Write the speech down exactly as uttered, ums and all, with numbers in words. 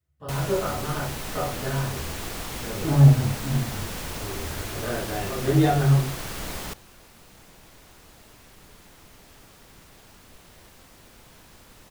ฟ้าก็สามารถปรับได้ได้ได้ได้ได้เยี่ยมนะครับ